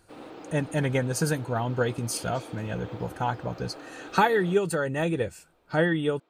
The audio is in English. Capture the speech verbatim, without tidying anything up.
and, and again, this isn't groundbreaking stuff. Many other people have talked about this. Higher yields are a negative. Higher yields